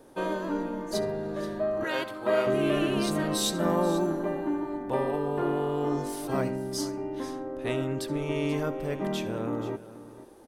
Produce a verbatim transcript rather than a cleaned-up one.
red wellies and snowball fights paint me a picture